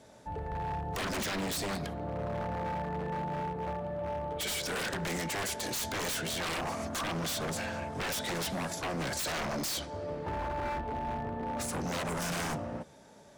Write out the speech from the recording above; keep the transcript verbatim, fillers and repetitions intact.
What are they trying to use the end? Just for the record, being adrift in space with zero promise of rescue is more fun than silence. For what around?